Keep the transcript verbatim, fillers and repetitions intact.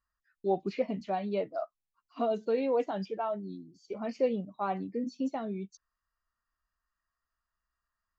我不是很专业的，呃，所以我想知道你喜欢摄影的话，你更倾向于